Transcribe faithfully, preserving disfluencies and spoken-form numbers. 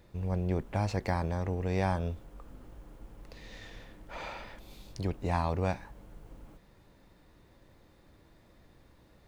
วันหยุดราชการนะรู้หรือยังหยุดยาวด้วย